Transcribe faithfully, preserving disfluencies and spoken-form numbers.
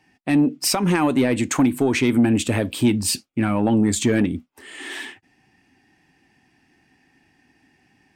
And somehow at the age of twenty-four, she even managed to have kids, you know, along this journey.